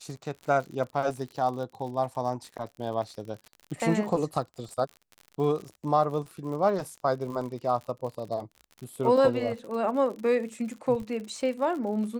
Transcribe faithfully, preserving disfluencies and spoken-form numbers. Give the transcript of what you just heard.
şirketler yapay zekalı kollar falan çıkartmaya başladı. Üçüncü kolu Evet. taktırsak. Bu Marvel filmi var ya, Spider-Man'deki ahtapot adam. Bir sürü kolu var. Olabilir. Olabilir. Ama böyle üçüncü kol diye bir şey var mı? Omuzun